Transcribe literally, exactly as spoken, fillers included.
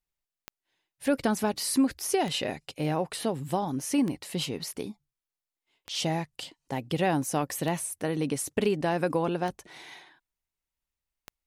Fruktansvärt smutsiga kök är jag också vansinnigt förtjust i. Kök där grönsaksrester ligger spridda över golvet